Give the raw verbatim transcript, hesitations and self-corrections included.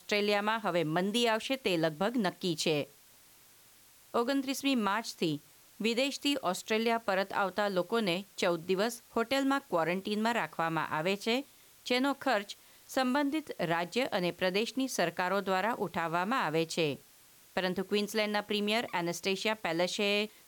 ઓસ્ટ્રેલિયામાં હવે મંદી આવશે તે લગભગ નક્કી છે. ઓગણત્રીસમી માર્ચથી વિદેશથી ઓસ્ટ્રેલિયા પરત આવતા લોકોને ચૌદ દિવસ હોટેલમાં ક્વોરન્ટીનમાં રાખવામાં આવે છે, જેનો ખર્ચ સંબંધિત રાજ્ય અને પ્રદેશની સરકારો દ્વારા ઉઠાવવામાં આવે છે. પરંતુ ક્વીન્સલેન્ડના પ્રીમિયર એનેસ્ટેશિયા પેલેશેએ